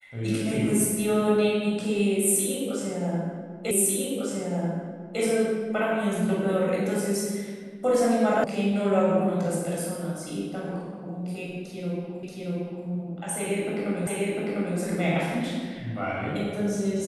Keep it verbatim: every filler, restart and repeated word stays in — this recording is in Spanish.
y que te cuestionen y que sí, o sea, sí, o sea, eso para mí es lo peor. Entonces, por esa misma razón que no lo hago con otras personas y tampoco como que quiero, quiero como hacer eso porque no me, hacer eso porque no me gusta que me hagan. Entonces,